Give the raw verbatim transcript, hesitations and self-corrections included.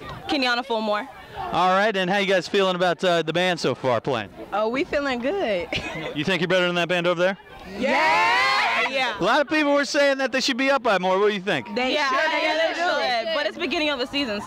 Kenyatta Fulmore. All right, and how you guys feeling about uh, the band so far playing? Oh, we feeling good. You think you're better than that band over there? Yeah! Yeah. A lot of people were saying that they should be up by more. What do you think? They yeah, should. Yeah, they should. But it's beginning of the season.